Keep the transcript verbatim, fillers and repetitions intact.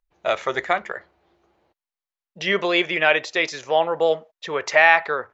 uh, for the country. Do you believe the United States is vulnerable to attack or